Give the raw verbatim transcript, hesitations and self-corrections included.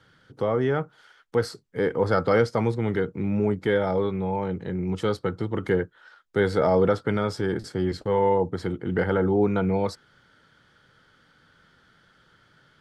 todavía, pues, eh, o sea, todavía estamos como que muy quedados, ¿no? En, en muchos aspectos porque, pues, a duras penas se, se hizo, pues, el, el viaje a la luna, ¿no?